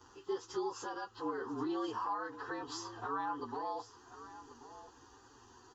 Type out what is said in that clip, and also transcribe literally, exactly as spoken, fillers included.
Get this tool set up to where it really hard crimps around the bowl.